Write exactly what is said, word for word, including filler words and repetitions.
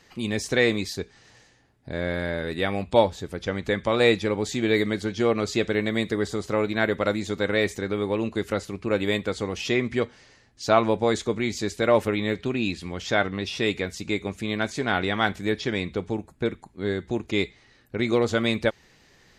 in extremis. Eh, vediamo un po' se facciamo in tempo a leggerlo. Possibile che Mezzogiorno sia perennemente questo straordinario paradiso terrestre dove qualunque infrastruttura diventa solo scempio, salvo poi scoprirsi esterofili nel turismo, Sharm el Sheikh anziché confini nazionali, amanti del cemento pur, per, eh, purché rigorosamente